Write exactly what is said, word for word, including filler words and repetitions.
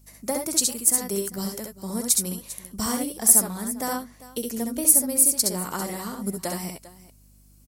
दंत चिकित्सा देखभाल तक पहुंच में भारी असमानता एक लंबे समय से चला आ रहा मुद्दा है।